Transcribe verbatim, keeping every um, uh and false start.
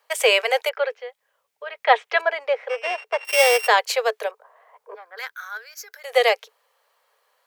സേവനത്തെക്കുറിച്ച് ഒരു കസ്റ്റമറിന്റെ ഹൃദയസ്പർശിയായ സാക്ഷ്യപത്രം ഞങ്ങളെ ആവേശഭരിതരാക്കി.